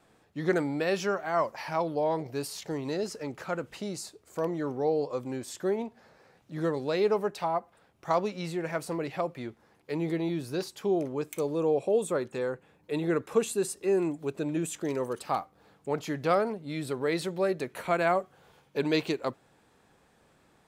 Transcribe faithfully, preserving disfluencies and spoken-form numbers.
You're going to measure out how long this screen is and cut a piece from your roll of new screen. You're going to lay it over top, probably easier to have somebody help you, and you're going to use this tool with the little holes right there, and you're going to push this in with the new screen over top. Once you're done, you use a razor blade to cut out and make it a